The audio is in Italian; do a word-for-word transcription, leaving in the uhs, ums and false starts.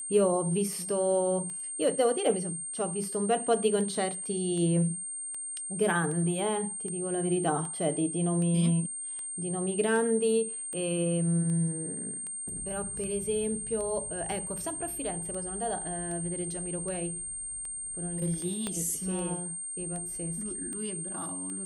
Io ho visto, io devo dire, mi son- ci ho visto un bel po' di concerti grandi, eh, ti dico la verità, cioè di, di Sì? nomi, di nomi grandi, ehm, però per esempio, eh, ecco, sempre a Firenze poi sono andata eh, a vedere Jamiroquai, furono in concerti, sì, Bellissimo. sì, Lu- pazzeschi. Lui è bravo, lui